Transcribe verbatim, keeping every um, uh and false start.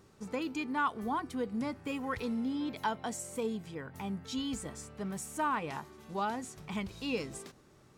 They did not want to admit they were in need of a Savior, and Jesus, the Messiah, was and is